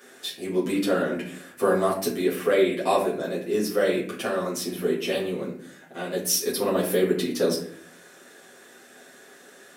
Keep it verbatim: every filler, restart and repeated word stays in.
he will be turned, for her not to be afraid of him, and it is very paternal and seems very genuine, and it's it's one of my favourite details.